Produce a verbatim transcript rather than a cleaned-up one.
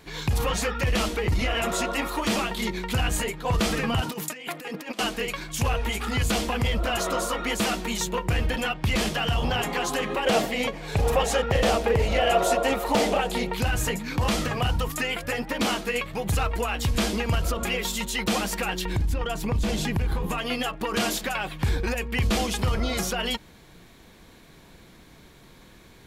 Tworzę terapy, jaram przy tym chuj wagi. Klasyk od tematów tych, ten tematyk. Człapik, nie zapamiętasz, to sobie zapisz, bo będę napierdalał na każdej parafii. Tworzę terapy, jaram przy tym w chuj wagi. Klasyk od tematów tych, ten tematyk. Bóg zapłać, nie ma co pieścić i głaskać. Coraz mocniejsi wychowani na porażkach. Lepiej późno niż zali